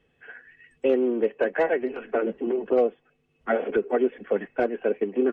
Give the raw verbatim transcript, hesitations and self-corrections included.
en destacar aquellos establecimientos agropecuarios y forestales argentinos